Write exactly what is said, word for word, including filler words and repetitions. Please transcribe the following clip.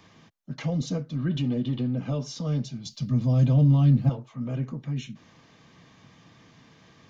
The concept originated in the health sciences to provide online help for medical patients.